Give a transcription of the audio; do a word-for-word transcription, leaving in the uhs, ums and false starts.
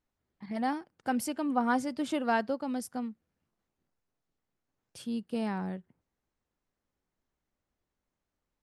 है ना? कम से कम वहां से तो शुरुआत हो, कम से कम। ठीक है यार।